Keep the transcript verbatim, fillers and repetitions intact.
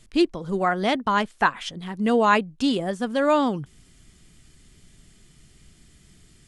People who are led by fashion have no ideas of their own.